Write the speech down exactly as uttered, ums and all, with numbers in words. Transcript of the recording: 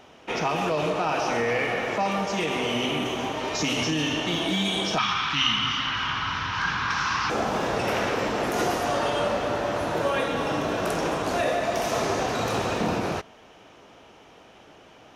长荣大学方介明，请至第一场地。